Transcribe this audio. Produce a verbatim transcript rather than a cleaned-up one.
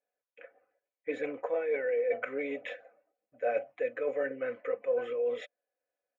His inquiry agreed that the government proposals